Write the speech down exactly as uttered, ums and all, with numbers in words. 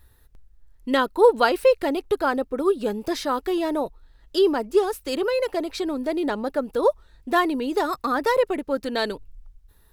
నాకు wi fi connect కానప్పుడు ఎంత షాకయ్యానో. ఈ మధ్య స్థిరమైన కనెక్షన్ ఉందని నమ్మకంతో దాని మీద ఆధారపడిపోతున్నాను.